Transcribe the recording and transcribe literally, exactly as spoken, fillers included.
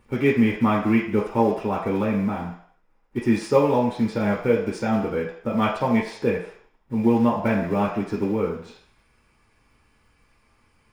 Forgive me if my Greek doth halt like a lame man. It is so long since I have heard the sound of it that my tongue is stiff, and will not bend rightly to the words.